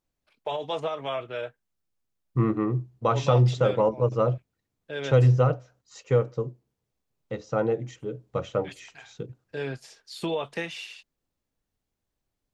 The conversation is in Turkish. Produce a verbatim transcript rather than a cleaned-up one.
Balbazar vardı. Hı hı. Onu Başlangıçlar hatırlıyorum orada. Balbazar, Evet. Charizard, Squirtle. Efsane üçlü. Başlangıç Üçlü. üçlüsü. Evet. Su, ateş.